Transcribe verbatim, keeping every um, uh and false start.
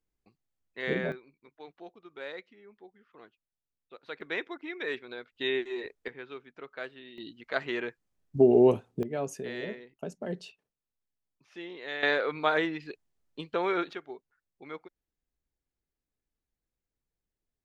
É, um, um pouco do back e um pouco de front. Só, só que bem pouquinho mesmo, né? Porque eu resolvi trocar de, de carreira. Boa, legal, você é, faz parte. Sim, é, mas então eu, tipo, o meu